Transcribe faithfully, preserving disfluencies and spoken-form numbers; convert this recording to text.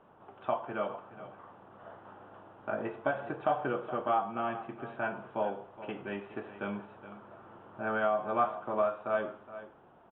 top it up. Uh, it's best to top it up to about ninety percent full, keep these systems. There we are, the last colour. So